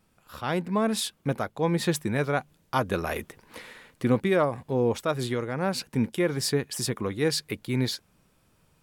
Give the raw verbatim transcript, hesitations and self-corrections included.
Χάιντμαρς μετακόμισε στην έδρα Adelaide, την οποία ο Στάθης Γεωργανάς την κέρδισε στις εκλογές εκείνης